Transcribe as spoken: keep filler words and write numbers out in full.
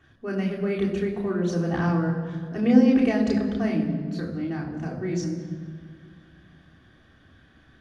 When they had waited three quarters of an hour, Amelia began to complain, certainly not without reason.